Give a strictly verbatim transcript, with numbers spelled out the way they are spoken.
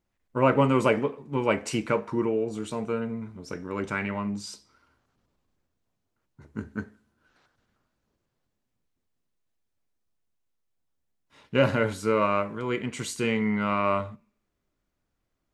Or like one of those like li- little like teacup poodles or something. Those like really tiny ones. Yeah, there's a really interesting uh